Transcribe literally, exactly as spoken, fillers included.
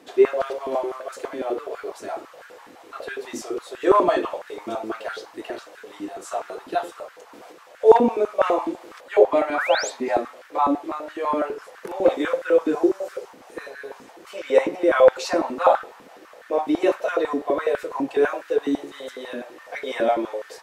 det är vad, vad, vad ska man göra då, jag säga. Naturligtvis så, så gör man ju någonting, men man kanske, det kanske inte blir den samlade kraften. Om man jobbar med affärsidén, man, man gör målgrupper och behov eh, tillgängliga och kända. Man vet allihopa vad är det för konkurrenter vi, vi eh, agerar mot.